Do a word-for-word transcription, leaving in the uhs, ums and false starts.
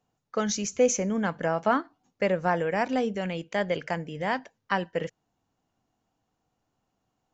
Consisteix en una prova per valorar la idoneïtat del candidat al perfil.